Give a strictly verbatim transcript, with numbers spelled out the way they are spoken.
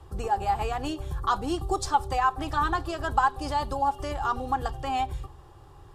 दिया गया है, यानी अभी कुछ हफ्ते, आपने कहा ना कि अगर बात की जाए दो हफ्ते अमूमन लगते हैं